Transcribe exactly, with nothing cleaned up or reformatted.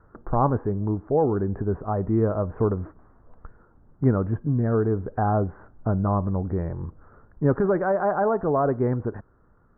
promising move forward into this idea of sort of, you know, just narrative as a nominal game. You know, because like I, I like a lot of games that